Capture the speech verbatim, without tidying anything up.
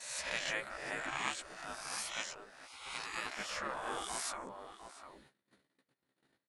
Sure, also, also.